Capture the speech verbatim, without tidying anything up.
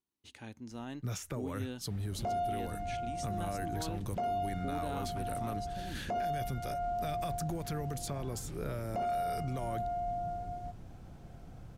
nästa år som huset sitter i år. De har liksom gått på win now och så vidare. Men jag vet inte. Att gå till Robert Salas eh, lag